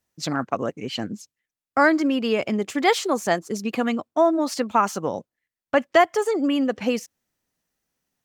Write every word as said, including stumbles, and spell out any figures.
consumer publications. Earned media in the traditional sense is becoming almost impossible, but that doesn't mean the pace